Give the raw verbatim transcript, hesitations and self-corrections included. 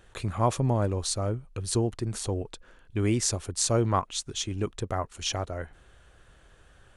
Walking half a mile or so, absorbed in thought, Louise suffered so much that she looked about for Shadow.